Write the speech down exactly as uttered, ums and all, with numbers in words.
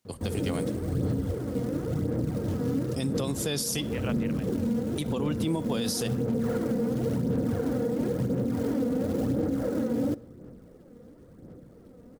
definitivamente. Entonces, sí. Tierra firme. Y por último, pues... Eh,